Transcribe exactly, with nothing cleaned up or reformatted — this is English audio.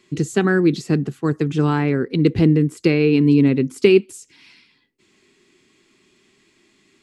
into summer. We just had the fourth of July or Independence Day in the United States.